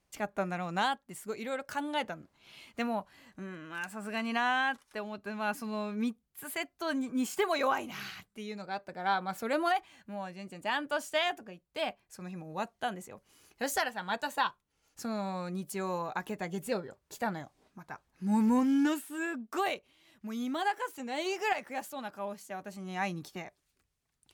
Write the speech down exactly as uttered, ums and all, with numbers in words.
違ったんだろうなってすごいいろいろ考えたの。でもうんまあさすがになって思って、まあそのみっつセット に, にしても弱いなっていうのがあったから、まあそれもねもう純ちゃんちゃんとしてとか言ってその日も終わったんですよ。そしたらさまたさその日曜明けた月曜日を来たのよ。またもうものすごいもう未だかつてないぐらい悔しそうな顔をして私に会いに来て、